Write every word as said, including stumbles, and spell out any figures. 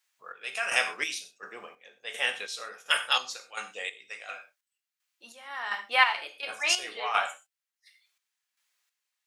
for they got to have a reason for doing it. They can't just sort of announce it one day. They got to. Yeah, yeah, it, it ranges. Say why.